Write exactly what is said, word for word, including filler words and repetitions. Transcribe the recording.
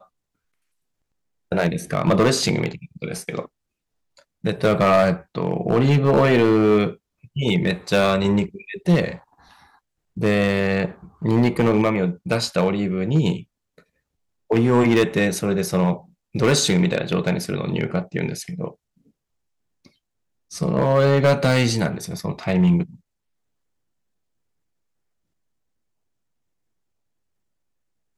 じゃないですか。まあ、ドレッシングみたいなことですけど。で、だから、えっと、オリーブオイルにめっちゃニンニク入れて、で、ニンニクの旨味を出したオリーブに、お湯を入れて、それでその、ドレッシングみたいな状態にするのを乳化って言うんですけど、それが大事なんですよ、そのタイミング。